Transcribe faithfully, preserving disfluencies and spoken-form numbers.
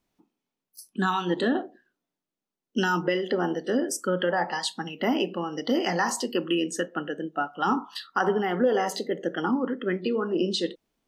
நான் வந்துட்டு நான் பெல்ட் வந்துட்டு ஸ்கர்ட்டோட அட்டாச் பண்ணிட்டேன். இப்போ வந்துட்டு எலாஸ்டிக் எப்படி இன்சர்ட் பண்ணுறதுன்னு பார்க்கலாம். அதுக்கு நான் எவ்வளோ எலாஸ்டிக் எடுத்துக்கேன்னா ஒரு டுவெண்ட்டி ஒன் இன்ச்